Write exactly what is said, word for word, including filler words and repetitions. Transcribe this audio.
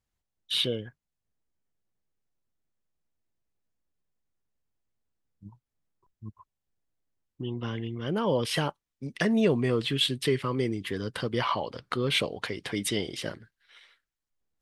是，明白明白。那我下，哎，你有没有就是这方面你觉得特别好的歌手可以推荐一下呢？